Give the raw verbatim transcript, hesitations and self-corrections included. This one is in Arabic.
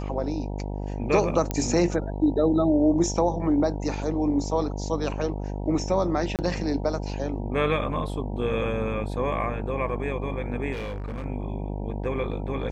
حواليك، لا تقدر لا تسافر اي دوله ومستواهم المادي حلو والمستوى الاقتصادي حلو ومستوى المعيشه داخل البلد حلو. لا لا انا اقصد آه، سواء دولة عربية ودولة اجنبية، وكمان والدولة الدول